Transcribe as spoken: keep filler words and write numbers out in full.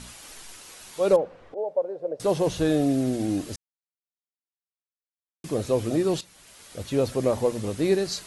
Bueno, hubo partidos amistosos en con Estados Unidos. Las Chivas fueron a jugar contra Tigres.